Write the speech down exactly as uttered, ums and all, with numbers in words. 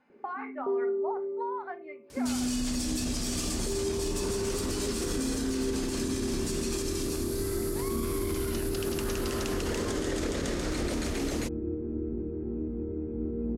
five dollar Lost Law Onion Cure.